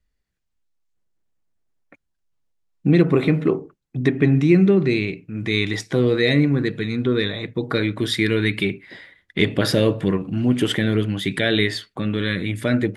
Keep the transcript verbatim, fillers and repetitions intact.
Mira, por ejemplo, dependiendo de, del estado de ánimo y dependiendo de la época, yo considero de que he pasado por muchos géneros musicales. Cuando era infante,